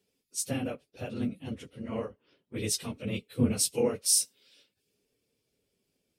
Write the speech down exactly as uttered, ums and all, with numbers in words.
stand-up paddling entrepreneur with his company Kuna Sports.